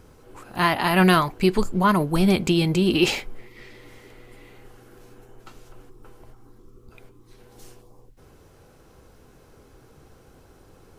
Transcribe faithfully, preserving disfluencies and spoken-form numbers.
I, I don't know. People want to win at D and D.